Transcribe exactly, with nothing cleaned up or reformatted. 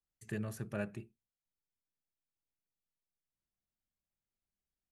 Este, no sé para ti.